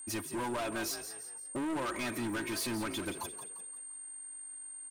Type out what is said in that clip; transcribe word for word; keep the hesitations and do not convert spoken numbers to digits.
if Will Levis or Anthony Richardson went to the